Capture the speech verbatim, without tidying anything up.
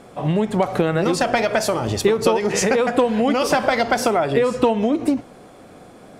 Muito bacana. Não eu, se apega a personagens. Eu tô, eu tô muito, não se apega a personagens. Eu tô muito